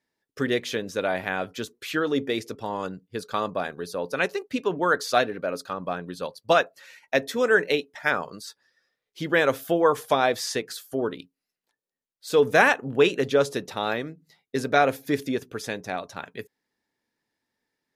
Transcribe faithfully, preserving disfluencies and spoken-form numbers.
predictions that I have just purely based upon his combine results. And I think people were excited about his combine results. But at two hundred eight pounds, he ran a four five six forty. So that weight adjusted time is about a fiftieth percentile time. If